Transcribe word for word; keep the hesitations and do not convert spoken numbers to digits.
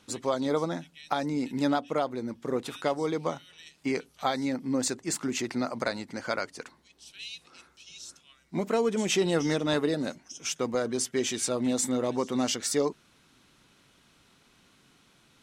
запланированы, они не направлены против кого-либо, и они носят исключительно оборонительный характер. Мы проводим учения в мирное время, чтобы обеспечить совместную работу наших сил